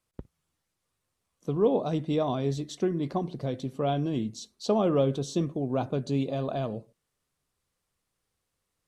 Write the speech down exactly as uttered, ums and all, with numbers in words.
The raw A P I is extremely complicated for our needs, so I wrote a simple wrapper D L L.